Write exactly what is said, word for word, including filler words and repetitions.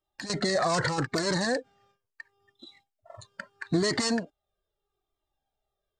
के आठ आठ पैर है, लेकिन